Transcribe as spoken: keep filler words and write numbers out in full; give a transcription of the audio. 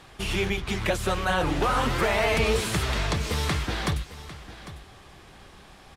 響き重なるワンフレーズ